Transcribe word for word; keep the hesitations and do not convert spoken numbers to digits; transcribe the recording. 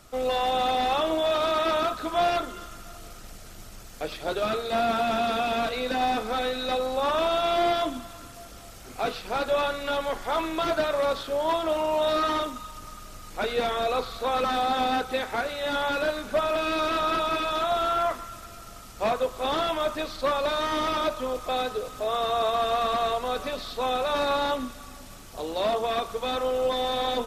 الله أكبر أشهد أن لا إله إلا الله أشهد أن محمدا رسول الله حي على الصلاة حي على الفلاح قد قامت الصلاة قد قامت الصلاة الله أكبر الله